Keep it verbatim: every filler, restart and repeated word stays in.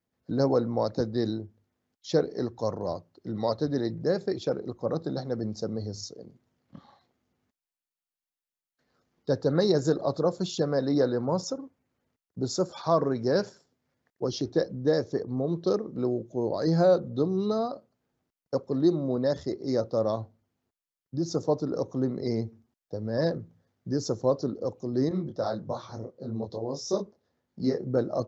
اللي هو المعتدل شرق القارات، المعتدل الدافئ شرق القارات اللي احنا بنسميه الصين. تتميز الأطراف الشمالية لمصر بصيف حار جاف وشتاء دافئ ممطر لوقوعها ضمن إقليم مناخي إيه يا ترى؟ دي صفات الإقليم إيه؟ تمام، دي صفات الإقليم بتاع البحر المتوسط، يقبل